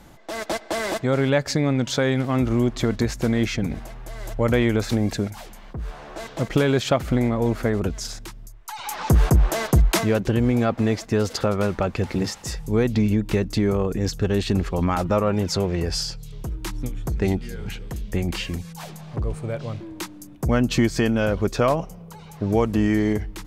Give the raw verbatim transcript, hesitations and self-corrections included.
You're relaxing on the train en route to your destination. What are you listening to? A playlist shuffling my old favorites. You are dreaming up next year's travel bucket list. Where do you get your inspiration from? Ah, that one is obvious. Thank you. Thank you. I'll go for that one. When choosing a hotel, what do you